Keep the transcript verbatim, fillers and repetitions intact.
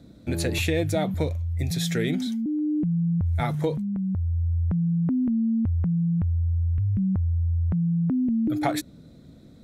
I'm going to take shades output into streams, output, and patch